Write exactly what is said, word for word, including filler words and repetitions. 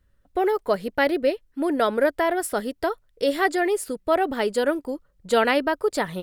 ଆପଣ କହିପାରିବେ, ମୁଁ ନମ୍ରତାର ସହିତ ଏହା ଜଣେ ସୁପରଭାଇଜରଙ୍କୁ ଜଣାଇବାକୁ ଚାହେଁ ।